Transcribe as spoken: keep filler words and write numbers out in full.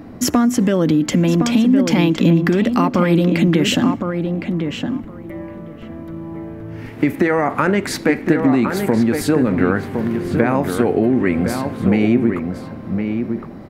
Responsibility to maintain the tank in good operating condition. If there are unexpected there are leaks unexpected from your cylinder, from your cylinder valves or O-rings may require